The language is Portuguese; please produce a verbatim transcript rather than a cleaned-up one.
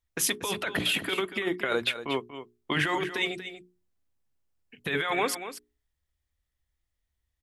Esse povo tá criticando o quê, cara? Tipo, o jogo tem. Teve algumas.